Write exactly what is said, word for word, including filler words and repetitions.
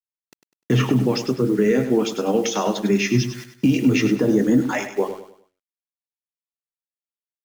És composta per urea, colesterol, sals, greixos i, majoritàriament, aigua.